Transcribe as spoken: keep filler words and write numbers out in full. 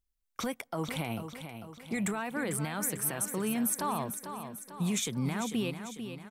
Click OK. Your driver is now successfully installed. You should now be